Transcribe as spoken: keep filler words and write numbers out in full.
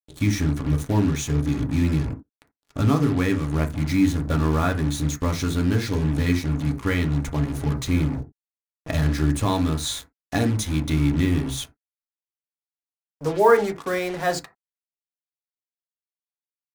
persecution from the former Soviet Union. Another wave of refugees have been arriving since Russia's initial invasion of Ukraine in twenty fourteen. Andrew Thomas, M T D News. The war in Ukraine has